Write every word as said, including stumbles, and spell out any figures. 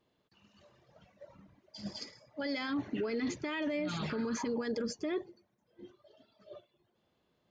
Hola, buenas tardes, ¿cómo se encuentra usted?